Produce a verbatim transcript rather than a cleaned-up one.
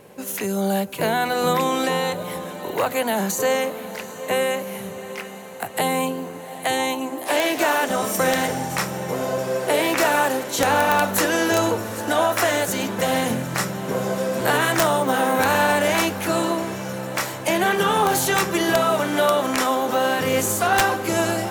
I feel like kinda lonely. What can I say? Hey, I ain't, ain't, ain't got no friends. Ain't got a job to lose, no fancy things. I know my ride ain't cool, and I know I should be low, no, no, but it's all good.